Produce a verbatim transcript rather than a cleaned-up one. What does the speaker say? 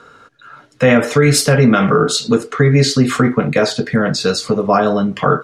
They have three steady members, with previously frequent guest appearances for the violin part.